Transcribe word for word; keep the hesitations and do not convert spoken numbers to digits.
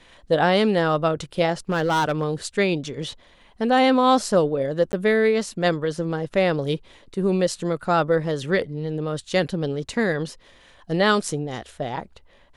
that I am now about to cast my lot among strangers, and I am also aware that the various members of my family, to whom Mister Micawber has written in the most gentlemanly terms, announcing that fact,